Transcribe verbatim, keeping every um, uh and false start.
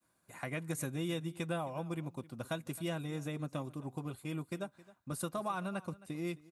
حاجات جسدية دي كده عمري ما كنت دخلت فيها، اللي هي زي ما انت بتقول ركوب الخيل وكده. بس طبعا انا كنت ايه،